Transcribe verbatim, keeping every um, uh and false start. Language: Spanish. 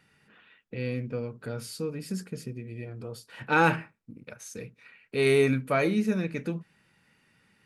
En todo caso, dices que se dividió en dos. Ah, ya sé. El país en el que tú